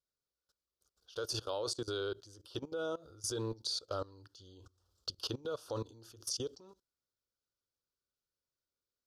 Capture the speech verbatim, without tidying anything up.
stellt sich raus, diese, diese Kinder sind ähm, die, die Kinder von Infizierten.